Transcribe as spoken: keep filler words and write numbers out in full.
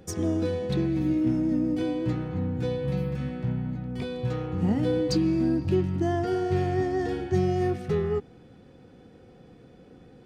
Look to you, and you give them